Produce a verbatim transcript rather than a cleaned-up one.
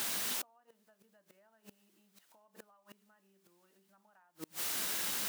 histórias da vida dela e, e descobre lá o ex-marido, o ex-namorado.